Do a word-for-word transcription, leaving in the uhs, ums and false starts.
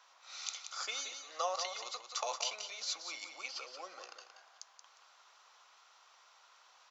He's not used to talking this way with a woman.